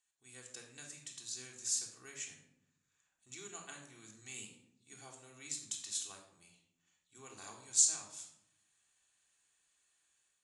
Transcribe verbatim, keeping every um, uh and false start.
We have done nothing to deserve this separation. And you are not angry with me. You have no reason to dislike me. You allow yourself.